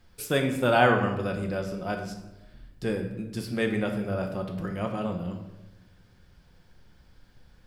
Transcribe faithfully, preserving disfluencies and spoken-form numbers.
things that I remember that he does, and I just did. Just maybe nothing that I thought to bring up. I don't know.